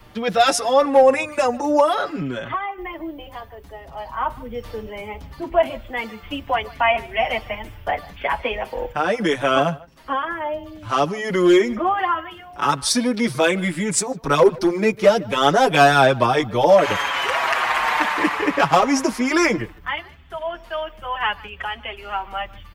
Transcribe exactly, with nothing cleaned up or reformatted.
with us on morning number one. Hi, मैं हूँ नेहा कक्कर और आप मुझे सुन रहे हैं super hits ninety-three point five red FM पर जाते रहो. Hi Neha. Hi. How are you doing? Good. How are you? Absolutely fine. We feel so proud. तुमने क्या गाना गाया है, by God. How is the feeling? I'm so so so happy. Can't tell you how much.